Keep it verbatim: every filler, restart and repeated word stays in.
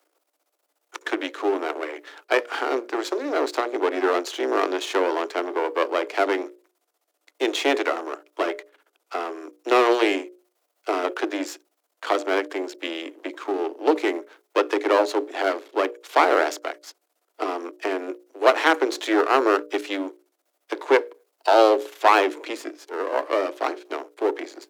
could be cool in that way. I uh, there was something I was talking about either on stream or on this show a long time ago about like having enchanted armor. Like um, not only uh, could these cosmetic things be be cool looking, but they could also have like fire aspects. Um, and what happens to your armor if you equip all five pieces or uh, five? No, four pieces.